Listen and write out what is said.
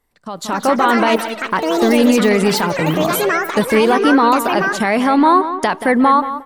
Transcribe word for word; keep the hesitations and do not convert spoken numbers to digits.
Called Choco Bon Bites at three New Jersey shopping malls. The three lucky malls of Cherry Hill Mall, Deptford Mall,